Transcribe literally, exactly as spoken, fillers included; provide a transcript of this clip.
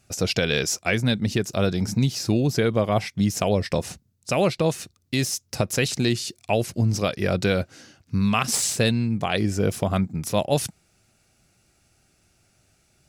erster Stelle ist. Eisen hat mich jetzt allerdings nicht so sehr überrascht wie Sauerstoff. Sauerstoff ist tatsächlich auf unserer Erde massenweise vorhanden. Zwar oft